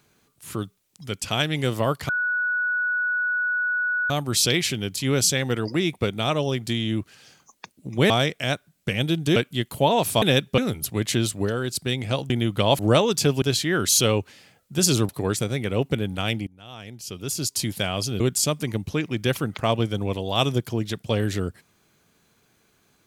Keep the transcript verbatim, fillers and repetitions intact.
for the timing of our conversation. It's U S Amateur Week, but not only do you win at Bandon Dunes, but you qualify at Dunes, which is where it's being held in New Golf relatively this year. So this is, of course, I think it opened in ninety-nine. So this is two thousand. It's something completely different probably than what a lot of the collegiate players are